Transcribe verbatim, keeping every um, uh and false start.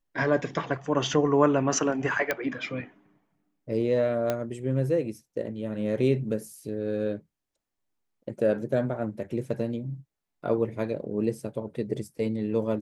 هل هتفتح لك فرص شغل ولا مثلا دي حاجة بعيدة شوية؟ هي مش بمزاجي صدقني، يعني يا ريت، بس آه، انت بتتكلم بقى عن تكلفة تانية. أول حاجة، ولسه هتقعد تدرس تاني اللغة